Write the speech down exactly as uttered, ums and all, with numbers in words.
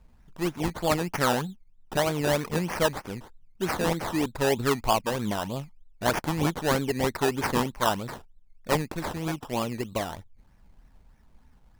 with each one in turn, telling them in substance the same she had told her papa and mama, asking each one to make her the same promise, and kissing each one goodbye.